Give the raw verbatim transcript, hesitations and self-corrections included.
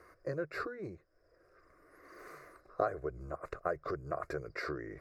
In a tree. I would not, I could not in a tree.